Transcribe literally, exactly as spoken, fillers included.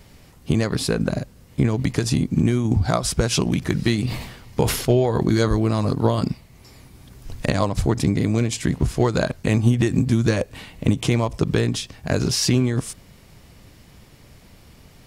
He never said that, you know, because he knew how special we could be before we ever went on a run and on a fourteen game winning streak before that. And he didn't do that. And he came off the bench as a senior